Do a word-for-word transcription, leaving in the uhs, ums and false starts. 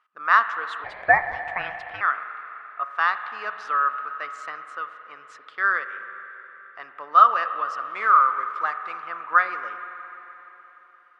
The mattress was partly transparent, a fact he observed with a sense of insecurity, and below it was a mirror reflecting him grayly.